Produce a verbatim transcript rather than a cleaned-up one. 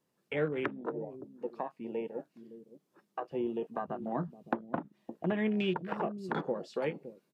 aerate the coffee later. I'll tell you about that more. And then you're going to need cups, of course, right?